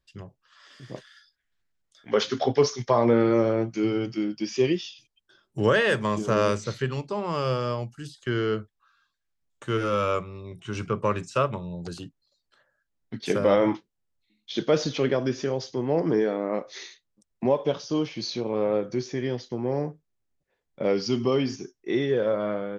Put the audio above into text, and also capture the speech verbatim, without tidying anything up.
effectivement. Bah, je te propose qu'on parle euh, de, de, de séries. Ouais, ben ça, ça fait longtemps euh, en plus que que euh, que j'ai pas parlé de ça. Ben vas-y. Ok, Ça. bah, je sais pas si tu regardes des séries en ce moment, mais euh, moi, perso, je suis sur euh, deux séries en ce moment, euh, The Boys et euh,